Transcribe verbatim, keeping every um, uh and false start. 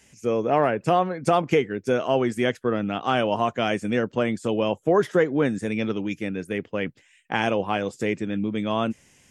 So, all right, Tom Tom Caker, it's uh, always the expert on uh, Iowa Hawkeyes, and they are playing so well. Four straight wins heading into the weekend as they play at Ohio State. And then moving on,